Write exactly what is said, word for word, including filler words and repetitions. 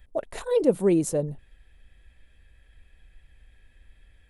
What kind of reason?